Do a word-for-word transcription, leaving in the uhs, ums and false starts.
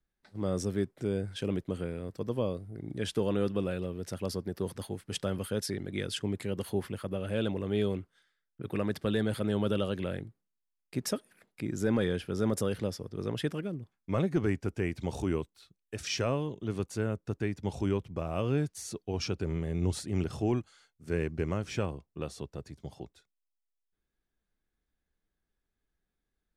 מהזווית של המתמחה, אותו דבר. יש תורנויות בלילה וצריך לעשות ניתוח דחוף בשתיים וחצי, מגיע איזשהו מקרה דחוף לחדר ההלם או למיון, וכולם מתפלאים איך אני עומד על הרגליים. כי צריך, כי זה מה יש וזה מה צריך לעשות, וזה מה שהתרגלנו. מה לגבי תתי התמחויות? אפשר לבצע תתי התמחויות בארץ, או שאתם נוסעים לחול, ובמה אפשר לעשות תת התמחות?